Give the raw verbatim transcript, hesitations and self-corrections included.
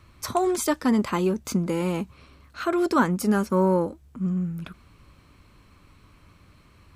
처음 시작하는 다이어트인데 하루도 안 지나서 음, 이렇게